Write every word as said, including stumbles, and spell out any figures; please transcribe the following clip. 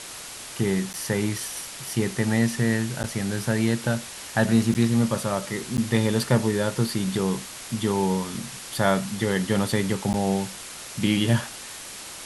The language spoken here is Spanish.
que seis, siete meses haciendo esa dieta. Al principio sí me pasaba que dejé los carbohidratos y yo, yo, o sea, yo, yo no sé yo cómo vivía.